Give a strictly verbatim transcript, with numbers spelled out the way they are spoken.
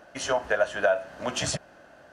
de la ciudad. Muchísimas